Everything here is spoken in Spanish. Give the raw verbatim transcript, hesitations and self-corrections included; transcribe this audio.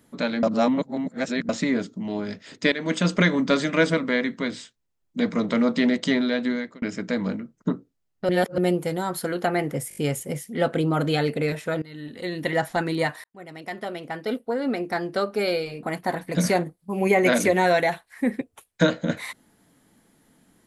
Dale, damos como casi vacíos, como de, tiene muchas preguntas sin resolver y pues de pronto no tiene quien le ayude con ese tema, ¿no? Totalmente, ¿no? Absolutamente, sí, es, es lo primordial, creo yo, en el, entre la familia. Bueno, me encantó, me encantó el juego y me encantó que con esta reflexión, fue muy Dale. aleccionadora.